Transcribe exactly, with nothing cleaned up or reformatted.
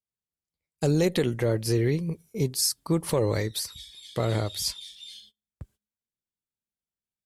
A little drudgery is good for wives, perhaps.